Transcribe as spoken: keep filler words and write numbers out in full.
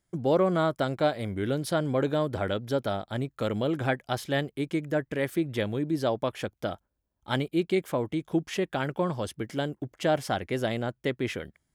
बरो ना तांकां ऍम्ब्युलन्सान मडगांव धाडप जाता आनी करमल घाट आसल्यान एकएकदां ट्रॅफिक जॅमूय बी जावपाक शकता. आनी एक एक फावटी खुबशे काणकोण हॉस्पिटलांत उपचार सारके जायनात ते पेशंट